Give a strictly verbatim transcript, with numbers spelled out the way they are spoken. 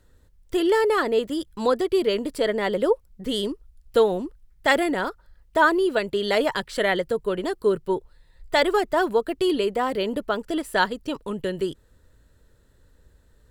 థిల్లానా అనేది మొదటి రెండు చరణాలలో ధీమ్, థోమ్, తరనా, తాని వంటి లయ అక్షరాలతో కూడిన కూర్పు, తరువాత ఒకటి లేదా రెండు పంక్తుల సాహిత్యం ఉంటుంది.